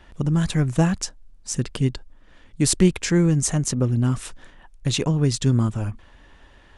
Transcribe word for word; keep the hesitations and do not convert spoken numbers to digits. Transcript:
"For the matter of that," said Kid, "you speak true and sensible enough, as you always do, mother.